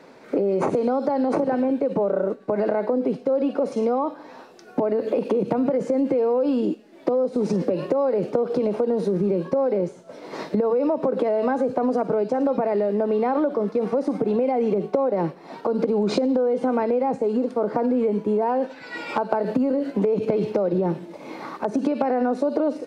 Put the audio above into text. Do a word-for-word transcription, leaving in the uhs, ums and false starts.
Eh, se nota no solamente por, por el raconto histórico, sino por eh, que están presentes hoy todos sus inspectores, todos quienes fueron sus directores. Lo vemos porque además estamos aprovechando para nominarlo con quien fue su primera directora, contribuyendo de esa manera a seguir forjando identidad a partir de esta historia. Así que para nosotros